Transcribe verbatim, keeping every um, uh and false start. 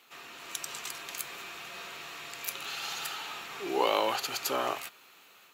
Wow, esto está